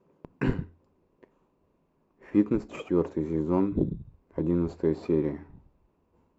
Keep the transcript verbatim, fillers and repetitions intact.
фитнес четвертый сезон одиннадцатая серия